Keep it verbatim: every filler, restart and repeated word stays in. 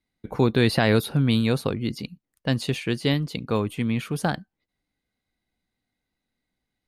库对下游村民有所预警，但其时间仅够居民疏散。